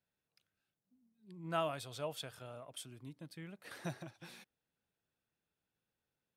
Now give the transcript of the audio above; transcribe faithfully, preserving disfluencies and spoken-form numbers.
Nou, hij zal zelf zeggen, absoluut niet natuurlijk.